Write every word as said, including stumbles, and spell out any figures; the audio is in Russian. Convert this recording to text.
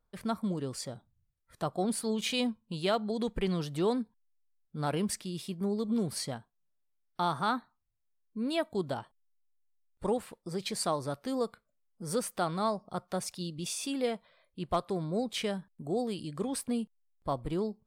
Эф нахмурился. «В таком случае я буду принужден...» Нарымский ехидно улыбнулся. «Ага, некуда». Проф зачесал затылок, застонал от тоски и бессилия и потом молча, голый и грустный, побрел